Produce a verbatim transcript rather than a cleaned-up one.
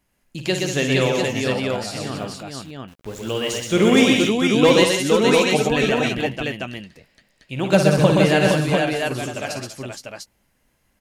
¿Y qué sucedió en esa ocasión? Pues lo destruí, lo destruí completamente. Y nunca se puede olvidar, olvidar, olvidar, olvidar, olvidar, olvidar, olvidar, olvidar, olvidar, olvidar, olvidar, olvidar,